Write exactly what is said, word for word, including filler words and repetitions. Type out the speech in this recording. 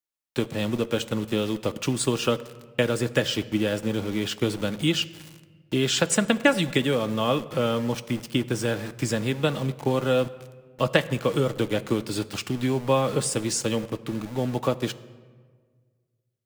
több helyen Budapesten, úgyhogy az utak csúszósak, erre azért tessék vigyázni röhögés közben is. És hát szerintem kezdjük egy olyannal most így kétezer-tizenhétben, amikor a technika ördöge költözött a stúdióba, össze-vissza nyomkodtunk gombokat, és